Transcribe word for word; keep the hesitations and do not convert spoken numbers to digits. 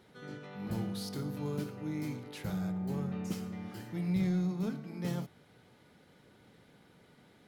Most of what we tried once, we knew would never